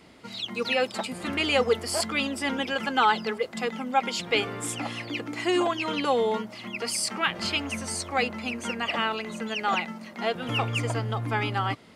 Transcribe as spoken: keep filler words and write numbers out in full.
You'll be too familiar with the screams in the middle of the night, the ripped open rubbish bins, the poo on your lawn, the scratchings, the scrapings and the howlings in the night. Urban foxes are not very nice.